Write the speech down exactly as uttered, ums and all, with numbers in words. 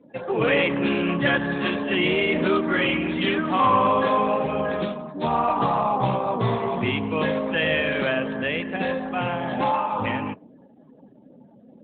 Waiting just to see who brings you home. People stare as they pass by.